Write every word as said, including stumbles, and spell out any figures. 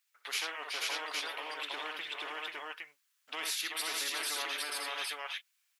Puxando, puxando, puxando, de terror, tem de terror, de terror, tem dois tipos também, mas eu acho, mas eu acho